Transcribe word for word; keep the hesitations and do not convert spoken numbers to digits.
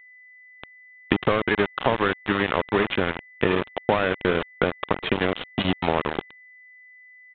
because it is covered during operation, it is required to set continuous speed model.